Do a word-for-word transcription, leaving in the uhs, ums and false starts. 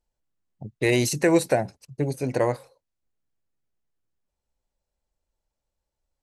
Ok, ¿y si te gusta? ¿Sí te gusta el trabajo?